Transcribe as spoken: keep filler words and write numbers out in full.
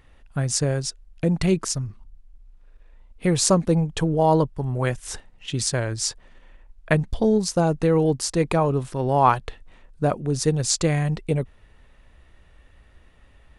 I says, and takes 'em. Here's something to wallop 'em with, she says, and pulls that there old stick out of the lot that was in a stand in a